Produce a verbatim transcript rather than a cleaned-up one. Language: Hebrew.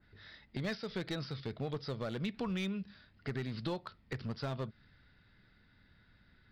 אם יש ספק, אין ספק, כמו בצבא, למי פונים כדי לבדוק את מצב